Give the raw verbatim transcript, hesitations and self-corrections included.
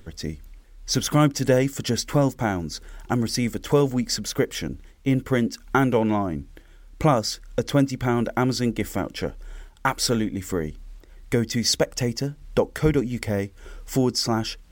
Subscribe today for just twelve pounds and receive a twelve-week subscription in print and online, plus a twenty pounds Amazon gift voucher, absolutely free. Go to spectator.co.uk forward slash